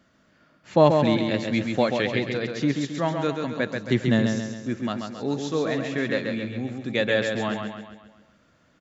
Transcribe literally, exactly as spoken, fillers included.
Fourthly, as we forge ahead to achieve stronger competitiveness, we must also ensure that we move together as one.